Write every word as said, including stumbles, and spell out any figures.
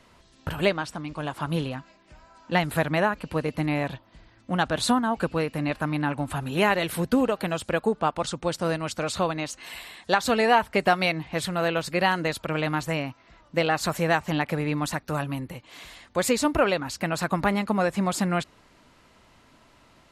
problemas también con la familia, la enfermedad que puede tener una persona o que puede tener también algún familiar, el futuro que nos preocupa, por supuesto, de nuestros jóvenes, la soledad, que también es uno de los grandes problemas de, de la sociedad en la que vivimos actualmente. Pues sí, son problemas que nos acompañan, como decimos, en nuestro